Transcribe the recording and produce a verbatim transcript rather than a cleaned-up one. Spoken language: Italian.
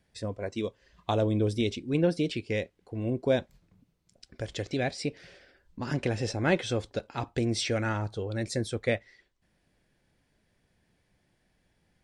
sistema operativo alla Windows dieci. Windows dieci che comunque per certi versi, ma anche la stessa Microsoft ha pensionato, nel senso che